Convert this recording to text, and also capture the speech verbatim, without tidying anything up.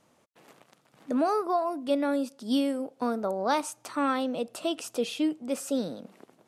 The more organized you are, the less time it takes to shoot the scene.